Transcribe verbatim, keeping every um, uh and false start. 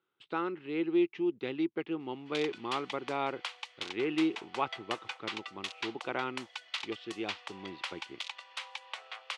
Hindustan railway چھُ دہلی پٮ۪ٹھ ممبئی مال بردار ریلہِ وتھ وقٕف کرنُک منصوبہٕ کران یوٚس ریاستہٕ مٔنٛزۍ پکہِ۔